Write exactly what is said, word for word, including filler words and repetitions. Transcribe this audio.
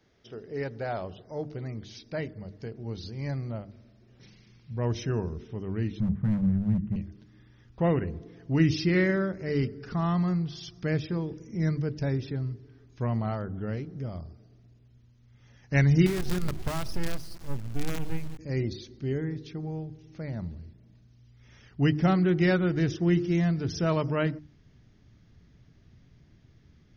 Ed Dow's opening statement that was in the brochure for the Regional Family Weekend. Quoting, "We share a common special invitation from our great God. And He is in the process of building a spiritual family. We come together this weekend to celebrate